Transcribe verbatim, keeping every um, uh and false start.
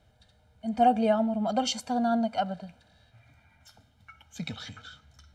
انت راجلي يا عمر وما اقدرش استغنى عنك ابدا. فيك الخير.